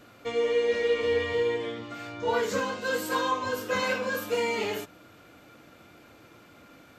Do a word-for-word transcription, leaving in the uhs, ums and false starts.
Pois juntos somos verbos que